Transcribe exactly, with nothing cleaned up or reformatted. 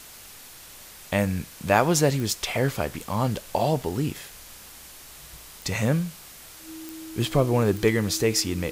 And that was that he was terrified beyond all belief. To him, it was probably one of the bigger mistakes he had made